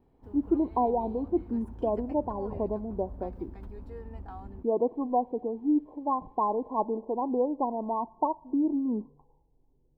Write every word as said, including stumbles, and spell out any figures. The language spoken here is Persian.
میتونیم آینده‌ای که دوست داریم رو برای خودمون بسازیم. یادتون باشه که هیچ وقت برای تبدیل شدن به یک زن موفق دیر نیست.